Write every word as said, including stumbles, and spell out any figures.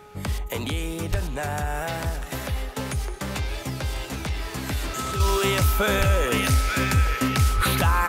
en jede Nacht. So ihr Vögel, stark